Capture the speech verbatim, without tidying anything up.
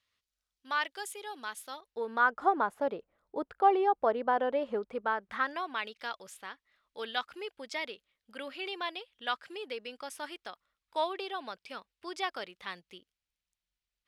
ମାର୍ଗଶିର ମାସ ଓ ମାଘ ମାସରେ ଉତ୍କଳୀୟ ପରିବାରରେ ହେଉଥିବା ଧାନ ମାଣିକା ଓଷା ଓ ଲକ୍ଷ୍ମୀ ପୂଜାରେ ଗୃହିଣୀମାନେ ଲକ୍ଷ୍ମୀ ଦେବୀଙ୍କ ସହିତ କଉଡ଼ିର ମଧ୍ୟ ପୂଜା କରିଥାନ୍ତି ।